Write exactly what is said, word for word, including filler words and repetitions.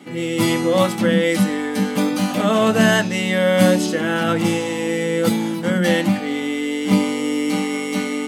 Peoples praise you, oh, then the earth shall yield her increase.